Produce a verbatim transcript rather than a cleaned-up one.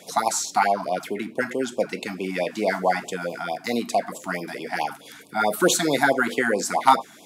class-style uh, three D printers, but they can be uh, D I Y to uh, any type of frame that you have. Uh, first thing we have right here is the hot